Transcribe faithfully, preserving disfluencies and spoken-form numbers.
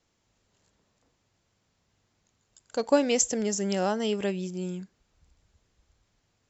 какое место мне заняла на евровидении